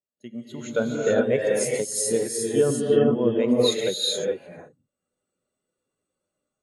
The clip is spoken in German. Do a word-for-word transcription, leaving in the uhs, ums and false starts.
Zustand der Rechtstexte ist hier nur Rechtschreibschwäche.